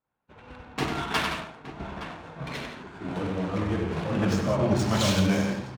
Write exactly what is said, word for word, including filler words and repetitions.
Almost smashed in the net.